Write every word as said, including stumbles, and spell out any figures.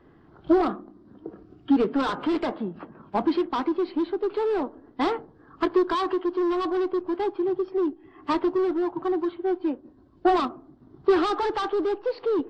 কি রে তোর আখেরটা কি? অফিসের পার্টি যে শেষ হতে চললো, হ্যাঁ? আর তুই কাউকে কিছু না বলে তুই কোথায় চলে গেছিলি? এতগুলো লোক ওখানে বসে রয়েছে। ওমা, তুই হাঁ করে তাকিয়ে দেখছিস কি?